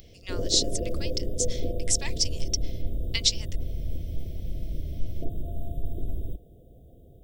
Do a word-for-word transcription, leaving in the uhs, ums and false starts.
acknowledged as an acquaintance, expecting it, and she had the